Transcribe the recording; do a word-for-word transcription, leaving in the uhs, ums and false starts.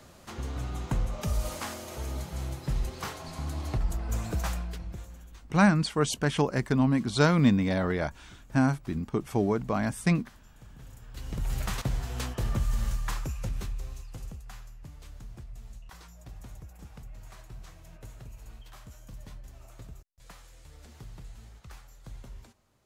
Plans for a special economic zone in the area have been put forward by a think